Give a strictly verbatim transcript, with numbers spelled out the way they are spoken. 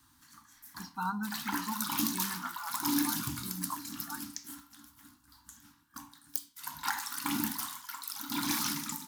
Es behandelt philosophische Themen anhand von Beispielen aus dem Geist.